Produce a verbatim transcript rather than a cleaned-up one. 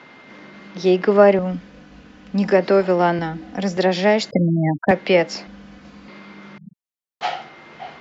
ей говорю: не готовила она, раздражаешь ты меня, капец.